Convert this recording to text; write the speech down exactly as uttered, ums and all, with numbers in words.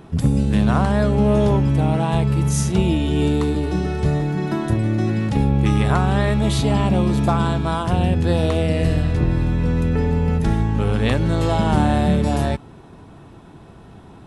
Then I awoke, thought I could see you behind the shadows by my bed, but in the light